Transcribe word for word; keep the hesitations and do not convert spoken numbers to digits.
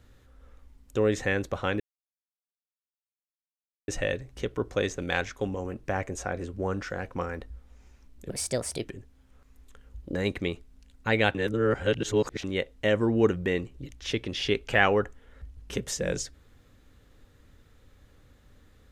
Dory's hands behind his head, Kip replays the magical moment back inside his one-track mind. It was still stupid. Thank me. I got another head than you ever would have been, you chicken shit coward, Kip says.